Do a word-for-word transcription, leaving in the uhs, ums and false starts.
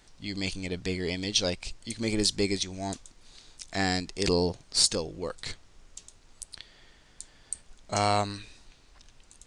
you're making it a bigger image. Like, you can make it as big as you want and it'll still work. Um,